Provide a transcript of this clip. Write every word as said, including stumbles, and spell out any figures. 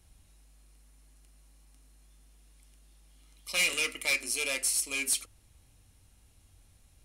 Clean and lubricate the Z-axis lead screw.